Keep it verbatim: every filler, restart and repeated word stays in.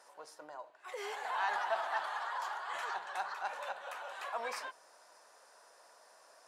was the milk. and, and we.